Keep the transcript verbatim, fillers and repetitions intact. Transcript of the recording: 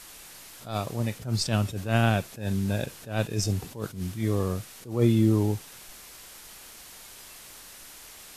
uh, when it comes down to that, then that, that is important. Your, the way you